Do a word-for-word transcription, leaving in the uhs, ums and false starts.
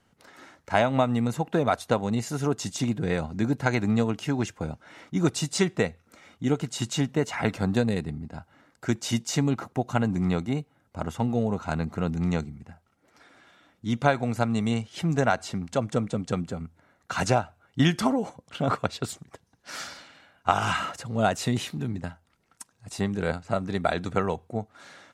다영맘님은 속도에 맞추다 보니 스스로 지치기도 해요. 느긋하게 능력을 키우고 싶어요. 이거 지칠 때, 이렇게 지칠 때 잘 견뎌내야 됩니다. 그 지침을 극복하는 능력이 바로 성공으로 가는 그런 능력입니다. 이팔공삼님이 힘든 아침 점점점점점 가자 일터로 라고 하셨습니다. 아 정말 아침이 힘듭니다. 아침 힘들어요. 사람들이 말도 별로 없고